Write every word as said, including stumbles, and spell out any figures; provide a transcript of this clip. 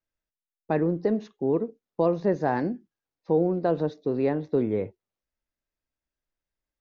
Per un temps curt, Paul Cézanne fou un dels estudiants d'Oller.